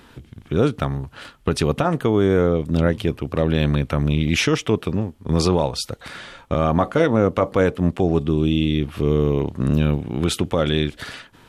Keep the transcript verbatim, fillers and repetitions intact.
там, противотанковые ракеты управляемые, там, и еще что-то, ну, называлось так. А Макаев по, по этому поводу и в, выступали